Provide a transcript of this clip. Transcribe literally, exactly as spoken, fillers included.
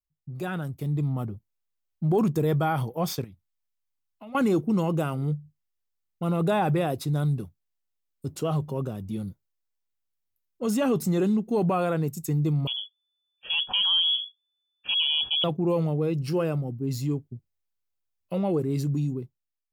gaa na nke ndị mmadụ. Mgbe o rutere ebe ahụ, ọ sịrị, ọnwa na-ekwu na ọ ga-anwụ mana ọ gaghị abịaghachi na ndụ. Otu ahụ ka ọ ga-adị unu. Ozi ahụ tinyere nnukwu ọgba aghara n'etiti ndị mmadụ. Gakwuru ọnwa wee jụọ ya ma ọ bụ eziokwu. Ọnwa were ezigbo iwe.